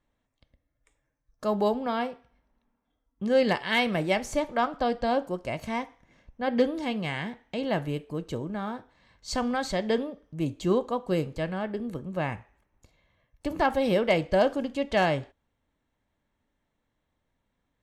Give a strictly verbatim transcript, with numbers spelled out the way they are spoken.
Câu bốn nói, ngươi là ai mà dám xét đoán tôi tớ của kẻ khác? Nó đứng hay ngã, ấy là việc của chủ nó, song nó sẽ đứng vì Chúa có quyền cho nó đứng vững vàng. Chúng ta phải hiểu đầy tớ của Đức Chúa Trời